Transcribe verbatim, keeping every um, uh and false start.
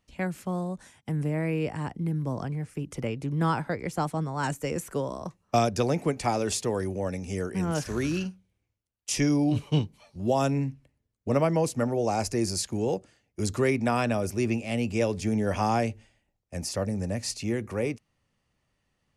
careful and very uh, nimble on your feet today. Do not hurt yourself on the last day of school. Uh, delinquent Tyler story warning here in Ugh. three, two, one. One of my most memorable last days of school. It was grade nine. I was leaving Annie Gale Junior High and starting the next year, grade